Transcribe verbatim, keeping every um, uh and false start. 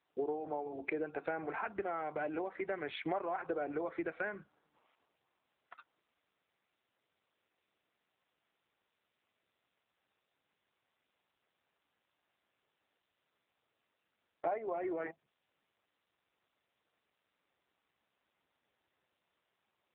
وروما وكده انت فاهم، ولحد ما بقى اللي هو فيه ده، مش مره واحده بقى اللي هو فيه ده فاهم. ايوه ايوه ايوه.